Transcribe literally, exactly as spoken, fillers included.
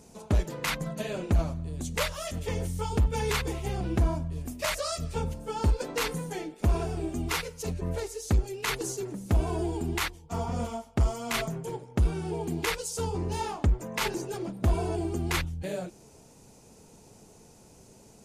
Baby, hell no. It's where I came from, baby, hell no. Cause I come from a different kind. I can take you places you ain't never seen before. Uh, uh, ooh, ooh. Never so loud, that is not my own. Hell no.